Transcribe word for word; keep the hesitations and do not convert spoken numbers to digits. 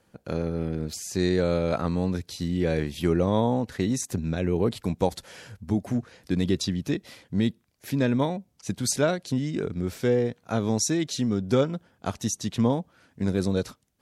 Euh, c'est euh, un monde qui est violent, triste, malheureux, qui comporte beaucoup de négativité. Mais finalement, c'est tout cela qui me fait avancer et qui me donne artistiquement une raison d'être.